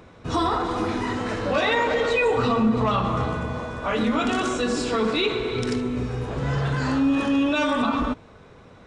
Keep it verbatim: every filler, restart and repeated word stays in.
Huh? Where did you come from? Are you a nurse's trophy?